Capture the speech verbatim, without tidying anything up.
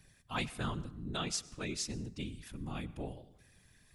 I found a nice place in the D for my ball.